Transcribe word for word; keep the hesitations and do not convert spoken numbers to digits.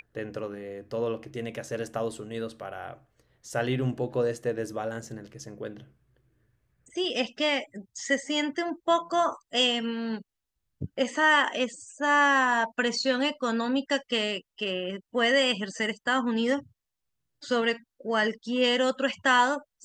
dentro de todo lo que tiene que hacer Estados Unidos para salir un poco de este desbalance en el que se encuentra. Sí, es que se siente un poco em, esa, esa presión económica que, que puede ejercer Estados Unidos sobre cualquier otro estado